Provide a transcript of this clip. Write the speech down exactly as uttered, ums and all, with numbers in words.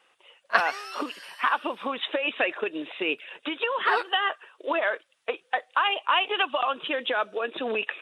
uh, who, half of whose face I couldn't see. Did you have that where I, I, I did a volunteer job once a week